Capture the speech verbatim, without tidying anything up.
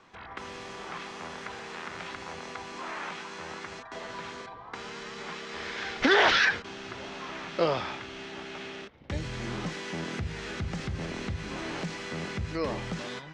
Ugh. Thank you. Ugh.